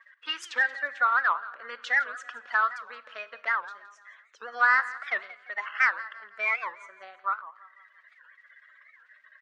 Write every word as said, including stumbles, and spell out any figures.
These terms were drawn up, and the Germans compelled to repay the Belgians to the last penny for the havoc and vandalism they had wrought.